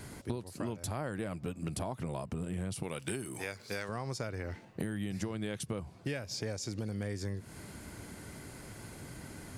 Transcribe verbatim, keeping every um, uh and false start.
A little, little tired, yeah. I've been, been talking a lot, but yeah, that's what I do. Yeah, yeah, we're almost out of here. Are you enjoying the expo? Yes, yes, it's been amazing.